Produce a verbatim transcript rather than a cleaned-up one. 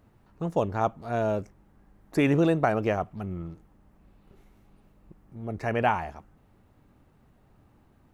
น้องฝนครับเอ่อซีนที่เพิ่งเล่นไปเมื่อกี้ครับมันมันใช้ไม่ได้ครับ